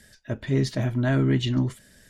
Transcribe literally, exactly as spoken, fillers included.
appears to have no original